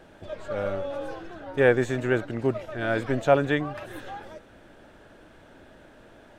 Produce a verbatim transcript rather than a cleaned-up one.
Uh, yeah, this injury has been good. Uh, it's been challenging.